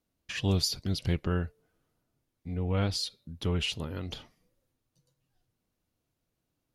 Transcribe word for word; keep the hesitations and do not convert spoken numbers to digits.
Socialist newspaper Neues Deutschland.